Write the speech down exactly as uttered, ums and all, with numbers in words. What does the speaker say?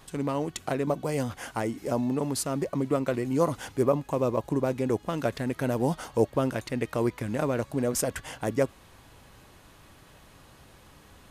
Tony Mount alema gwaya muno musambe amidwanga le nyoro beba mkwaba bakuru bagenda okwanga atandika nabo okwanga atendeka weekend abala kumi na basatu ajja